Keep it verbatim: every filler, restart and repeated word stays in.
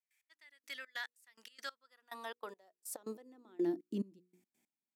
തരത്തിലുള്ള സംഗീതോപകരണങ്ങൾ കൊണ്ട് സമ്പന്നമാണ് ഇന്ത്യ.